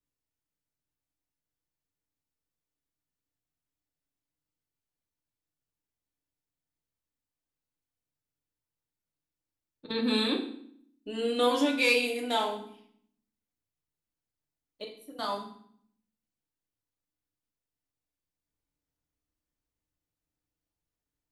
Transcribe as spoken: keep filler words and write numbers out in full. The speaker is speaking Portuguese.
Uhum. Não joguei, não. Esse não.